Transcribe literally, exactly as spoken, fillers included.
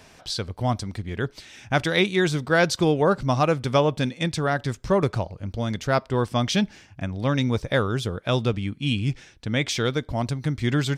of a quantum computer. After eight years of grad school work, Mahadov developed an interactive protocol employing a trapdoor function and learning with errors, or L W E, to make sure that quantum computers are